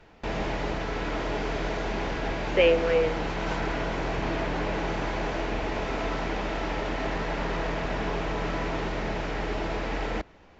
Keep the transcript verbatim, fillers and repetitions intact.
Sí, muy bien.